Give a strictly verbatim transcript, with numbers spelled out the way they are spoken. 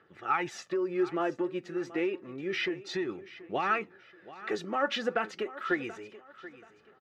I still use my bookie to this date, and you should too. Why? Because March is about to get crazy.